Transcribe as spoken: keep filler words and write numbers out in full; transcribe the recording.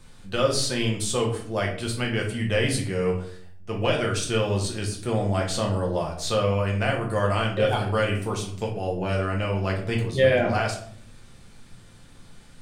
does seem so, like just maybe a few days ago, the weather still is, is feeling like summer a lot. So in that regard, I'm definitely yeah. ready for some football weather. I know, like I think it was yeah. last